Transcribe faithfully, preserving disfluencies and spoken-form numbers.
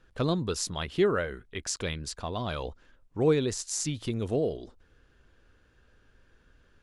"Columbus, my hero," exclaims Carlyle, "royalist seeking of all."